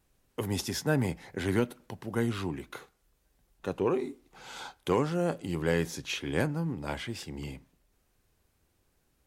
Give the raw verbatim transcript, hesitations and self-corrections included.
Вместе с нами живет попугай-жулик, который тоже является членом нашей семьи.